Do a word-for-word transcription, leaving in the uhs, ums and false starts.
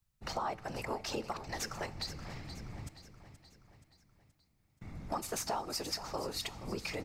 applied when the OK button is clicked. Once the Style Wizard is closed, we could